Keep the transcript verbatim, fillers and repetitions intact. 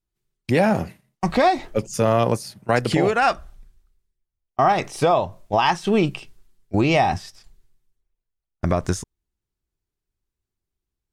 Yeah. Okay. Let's uh let's ride the Cue poll. it up. All right. So last week we asked about this